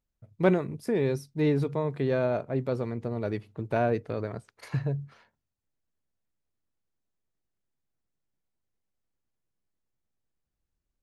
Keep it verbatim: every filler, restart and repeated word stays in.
Bueno, sí, es, y supongo que ya ahí vas aumentando la dificultad y todo lo demás.